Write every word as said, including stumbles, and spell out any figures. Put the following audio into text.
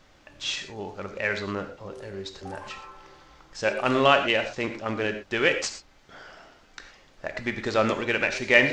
or kind of areas on the or areas to match. So unlikely I think I'm going to do it. That could be because I'm not really good at match three games.